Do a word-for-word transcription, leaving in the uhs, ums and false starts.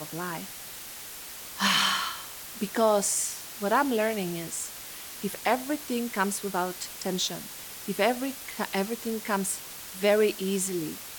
of life. Because what I'm learning is, if everything comes without tension, if every everything comes very easily,